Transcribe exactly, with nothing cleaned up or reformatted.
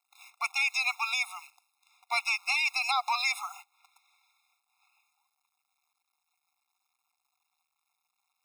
But they didn't believe him. But they, they did not believe her.